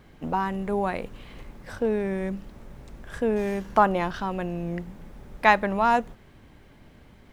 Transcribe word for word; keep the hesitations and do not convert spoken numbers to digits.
บ้านด้วยคือคือตอนนี้ค่ะมันกลายเป็นว่า